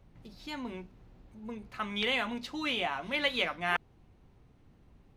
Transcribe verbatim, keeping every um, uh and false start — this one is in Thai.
ไอ้เหี้ยมึงมึงทำงี้ได้ไงมึงช่วยอ่ะไม่ละเอียดกับงาน